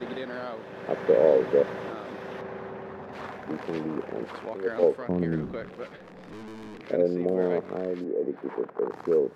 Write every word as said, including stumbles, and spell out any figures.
to get in or out. After all, the um, just walk around the front here real quick, but and more highly educated than skilled.